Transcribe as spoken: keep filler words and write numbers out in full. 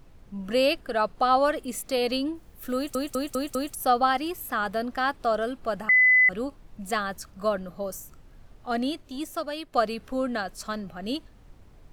brake र power steering fluid सवारी साधनका तरल पदार्थहरू जाँच गर्नुहोस् अनि ती सबै परिपूर्ण छन् भनी